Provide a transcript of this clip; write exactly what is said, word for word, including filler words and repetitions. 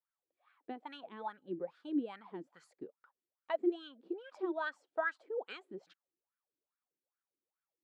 Bethany Allen Abrahamian has the scoop. Bethany, can you tell us first, who is this child?